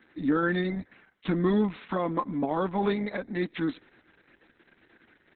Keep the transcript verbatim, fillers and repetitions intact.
yearning to move from marveling at nature's